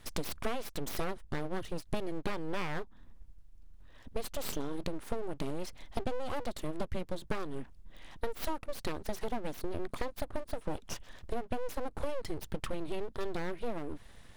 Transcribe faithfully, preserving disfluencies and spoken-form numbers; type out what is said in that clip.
disgraced himself by what he's been and done now. Mister Slide in former days had been the editor of the People's Banner, and circumstances had arisen in consequence of which there had been some acquaintance between him and our hero.